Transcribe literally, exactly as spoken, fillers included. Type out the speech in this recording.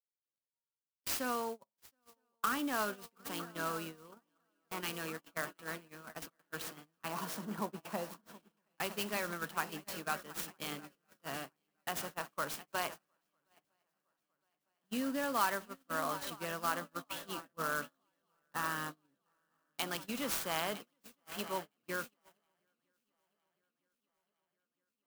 So I know just because I know you and I know your character and you as a person. I also know because I think I remember talking to you about this in the S F F course, but you get a lot of referrals, you get a lot of repeat work, um, and like you just said, people, you're